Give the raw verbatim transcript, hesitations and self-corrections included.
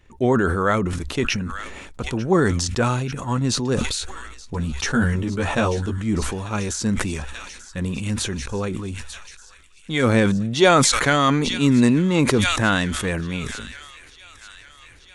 order her out of the kitchen, but the words died on his lips when he turned and beheld the beautiful Hyacinthia, and he answered politely, "You have just come in the nick of time, fair maiden."